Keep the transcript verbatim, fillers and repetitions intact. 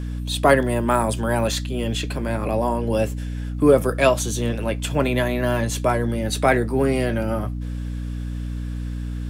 Spider-Man Miles Morales skin should come out along with whoever else is in like twenty ninety-nine Spider-Man, Spider-Gwen, uh,